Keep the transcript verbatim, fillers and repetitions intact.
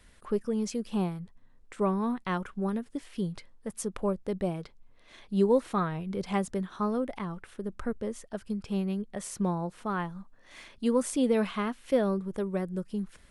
Quickly as you can, draw out one of the feet that support the bed. You will find it has been hollowed out for the purpose of containing a small file. You will see they're half filled with a red-looking